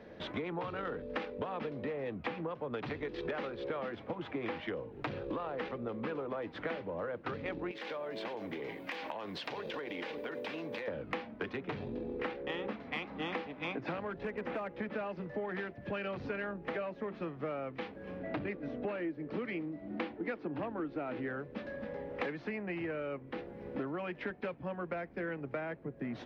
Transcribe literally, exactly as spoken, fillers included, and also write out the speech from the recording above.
Game on Earth. Bob and Dan team up on the Tickets Dallas Stars postgame show. Live from the Miller Lite Sky Bar after every Stars home game. On Sports Radio thirteen ten. The Ticket. It's Hummer Ticket Stock two thousand four here at the Plano Center. We got all sorts of uh, neat displays, including we got some Hummers out here. Have you seen the uh, the really tricked up Hummer back there in the back with the